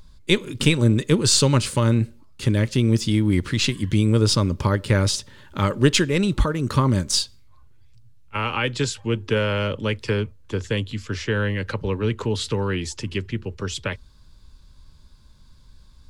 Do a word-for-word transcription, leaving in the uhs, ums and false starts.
it, Caitlin, it was so much fun connecting with you. We appreciate you being with us on the podcast. Uh, Richard, any parting comments? Uh, I just would uh, like to to thank you for sharing a couple of really cool stories to give people perspective.